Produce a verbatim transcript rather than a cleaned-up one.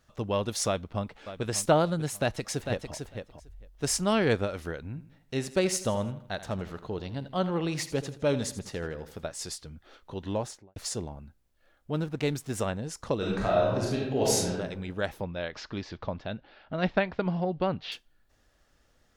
the world of cyberpunk with the style and aesthetics of hip-hop. The scenario that I've written is based on, at time of recording, an unreleased bit of bonus material for that system called Lost Life Salon. One of the game's designers, Colin Kyle, has been awesome at letting me ref on their exclusive content, and I thank them a whole bunch.